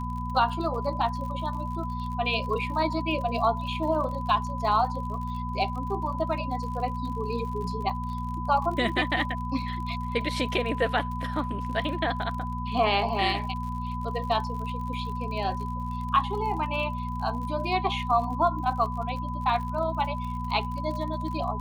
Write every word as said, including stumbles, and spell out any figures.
তো আসলে ওদের কাছে বসে আমি একটু মানে ওই সময় যদি মানে অদৃশ্য হয়ে ওদের কাছে যাওয়া যেত, এখন তো বলতে পারি না যে তোরা কি বলিস বুঝি না। তখন কিন্তু একটু শিখে নিতে পারতাম, তাই না? হ্যাঁ, হ্যাঁ, হ্যাঁ। ওদের কাছে বসে একটু শিখে নেওয়া যেত। আসলে মানে আম যদিও এটা সম্ভব না কখনোই কিন্তু তারপরেও মানে একদিনের জন্য যদি অ